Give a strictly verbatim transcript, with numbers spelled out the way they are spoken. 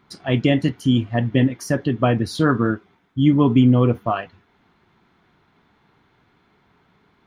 identity had been accepted by the server, you will be notified.